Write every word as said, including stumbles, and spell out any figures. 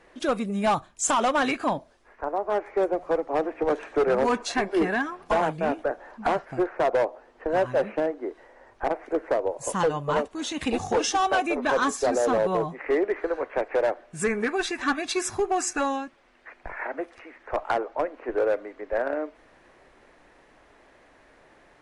جاوید نیا سلام علیکم. سلام عرض کردم، خانم حال شما چطوره؟ متشکرم. عالی. عصر صبا چقدر قشنگه. عصر صبا. سلامت باشید، خیلی خوش آمدید به عصر صبا. خیلی خیلی متشکرم. زنده باشید. همه چیز خوب استاد؟ همه چیز تا الان که دارم میبینم